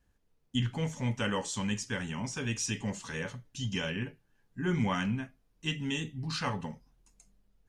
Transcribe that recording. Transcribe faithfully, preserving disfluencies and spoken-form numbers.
Il confronte alors son expérience avec ses confrères Pigalle, Lemoine, Edmé Bouchardon.